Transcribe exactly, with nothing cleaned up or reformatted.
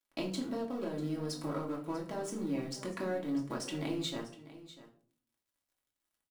Ancient Babylonia was for over four thousand years the garden of Western Asia.